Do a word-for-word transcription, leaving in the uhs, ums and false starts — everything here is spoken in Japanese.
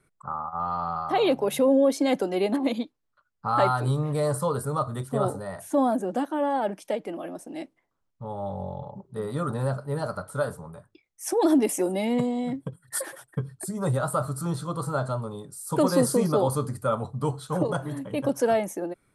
あ体力を消耗しないと寝れないあ。ああ、タイプ。人間そうですね。うまくできてますそう、ね。そうなんですよ。だから歩きたいっていうのもありますね。もう、で、夜寝れなか、寝れなかったら辛いですもんね。そうなんですよね。次の日朝普通に仕事せなあかんのに、そこでそうそうそう睡魔が襲っそてきたらもうどうしう。ようもそう。ないみたい結構な。辛いんですよね。